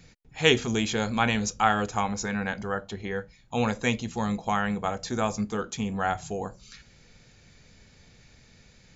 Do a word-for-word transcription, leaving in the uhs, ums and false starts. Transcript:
Hey Felicia, my name is Ira Thomas, Internet Director here. I want to thank you for inquiring about a two thousand thirteen RAV four.